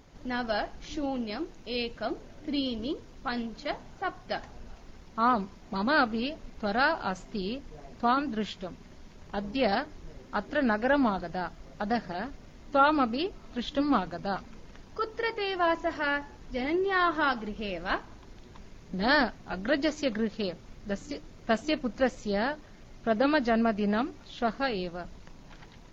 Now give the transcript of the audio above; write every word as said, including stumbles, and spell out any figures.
नव शून्यम् एकम् त्रीणि पञ्च सप्त। आम्, मम अपि त्वरा अस्ति त्वां दृष्टुम्। अद्य अत्र नगरम् आगता, अतः त्वामपि दृष्टुम् आगता। कुत्र ते वासः? जनन्याः गृहे वा? न, अग्रजस्य गृहे। तस्य पुत्रस्य प्रथमजन्मदिनं श्वः एव।